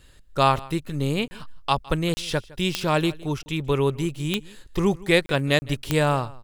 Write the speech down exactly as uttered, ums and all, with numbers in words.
कार्तिक ने अपने शक्तिशाली कुश्ती बरोधी गी धड़ूक्कै कन्नै दिक्खेआ।